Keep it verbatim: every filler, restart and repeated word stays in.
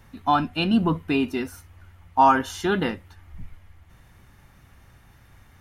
on any book pages, or should it?